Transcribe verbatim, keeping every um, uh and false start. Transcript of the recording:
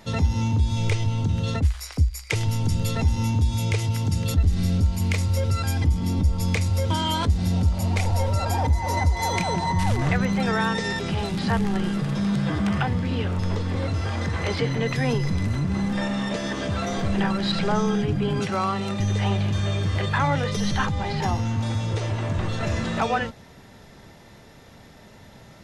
Everything around me became suddenly unreal, as if in a dream. And I was slowly being drawn into the painting, and powerless to stop myself. I wanted